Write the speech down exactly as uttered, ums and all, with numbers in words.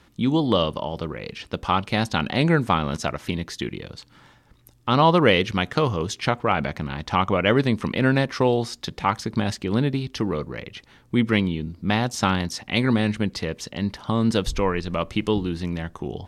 you will love All the Rage, the podcast on anger and violence out of Phoenix Studios. On All the Rage, my co-host Chuck Rybeck and I talk about everything from internet trolls to toxic masculinity to road rage. We bring you mad science, anger management tips, and tons of stories about people losing their cool.